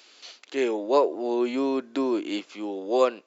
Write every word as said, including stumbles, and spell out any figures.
Okay, what would you do if you won